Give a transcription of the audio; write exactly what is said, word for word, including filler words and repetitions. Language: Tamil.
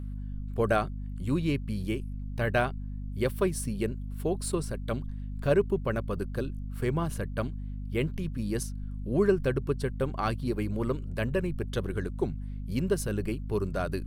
பொடா, யுஏபிஏ, தடா, எஃப்ஐசிஎன், போக்சோ சட்டம், கருப்பு பண பதுக்கல், ஃபெமா சட்டம், என்டிபிஎஸ், ஊழல் தடுப்புச் சட்டம் ஆகியவை மூலம் தண்டனை பெற்றவர்களுக்கும் இந்த சலுகை பொருந்தாது.